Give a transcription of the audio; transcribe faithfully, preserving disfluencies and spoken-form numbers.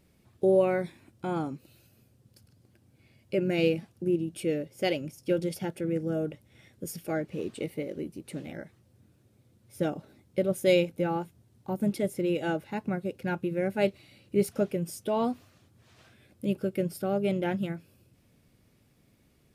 or um, it may lead you to settings. You'll just have to reload the Safari page if it leads you to an error. So it'll say the authenticity of HackMarket cannot be verified. You just click install, then you click install again down here.